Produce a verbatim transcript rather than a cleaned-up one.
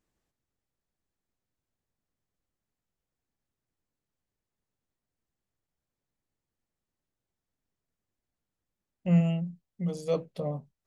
امم بالظبط اه.